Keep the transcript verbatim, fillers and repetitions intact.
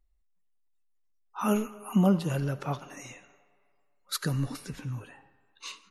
हर अमल जो है अल्लाह पाक ने दिया उसका मुख्तलिफ नूर है।